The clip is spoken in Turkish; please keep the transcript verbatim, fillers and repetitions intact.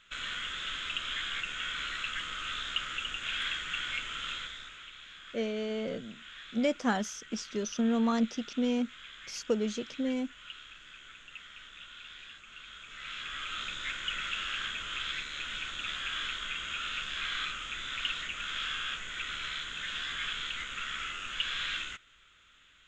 Ee, Ne tarz istiyorsun? Romantik mi? Psikolojik mi?